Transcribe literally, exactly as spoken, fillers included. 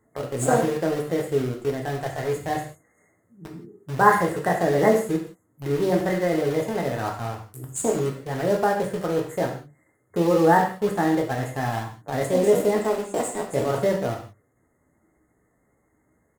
Porque el mafioso este, si tiene tantas aristas, Bach en su casa de Leipzig vivía enfrente de la iglesia en la que trabajaba. Sí. Y la mayor parte de su producción tuvo lugar justamente para esa, para esa iglesia, que por cierto,